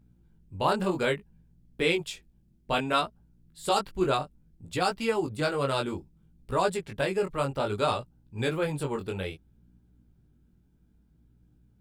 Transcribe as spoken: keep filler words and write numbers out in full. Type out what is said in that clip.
బాంధవ్గఢ్, పేంచ్, పన్నా, సాత్పురా జాతీయ ఉద్యానవనాలు project tiger ప్రాంతాలుగా నిర్వహించబడుతున్నాయి.